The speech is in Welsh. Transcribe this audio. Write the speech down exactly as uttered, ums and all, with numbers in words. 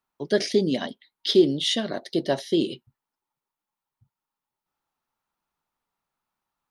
dy lluniau cyn siarad gyda thi.